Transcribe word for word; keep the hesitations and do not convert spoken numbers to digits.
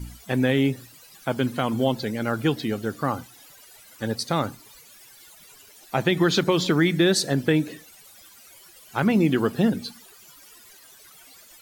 and they have been found wanting and are guilty of their crime. And it's time. I think we're supposed to read this and think, I may need to repent.